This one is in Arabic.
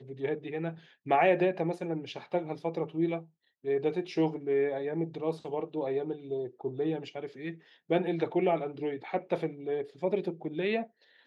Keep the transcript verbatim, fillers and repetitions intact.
الفيديوهات دي هنا، معايا data مثلًا مش هاحتاجها لفترة طويلة، آآ داتة شغل، أيام الدراسة برضه، أيام ال الكلية مش عارف إيه، بانقل ده كله على الأندرويد، حتى في ال في فترة الكلية